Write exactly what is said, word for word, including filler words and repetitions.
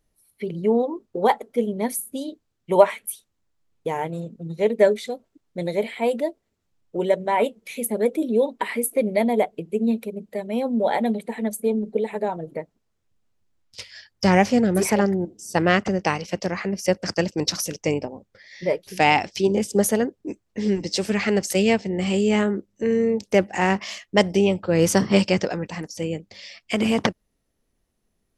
في اليوم وقت لنفسي لوحدي، يعني من غير دوشة، من غير حاجة. ولما اعيد حسابات اليوم احس ان انا لا، الدنيا كانت تمام وانا مرتاحة نفسيا من كل حاجة عملتها. تعرفي انا دي حاجة. مثلا سمعت ان تعريفات الراحه النفسيه بتختلف من شخص للتاني طبعا. ده اكيد. ففي ناس مثلا بتشوف الراحه النفسيه في ان هي مم، تبقى ماديا كويسه، هي كده تبقى مرتاحه نفسيا. انا هي تبقى